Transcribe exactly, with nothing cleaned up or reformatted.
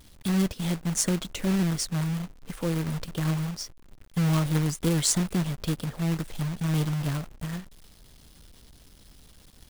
and yet he had been so determined this morning, before he went to Gowans, and while he was there something had taken hold of him and made him gallop back.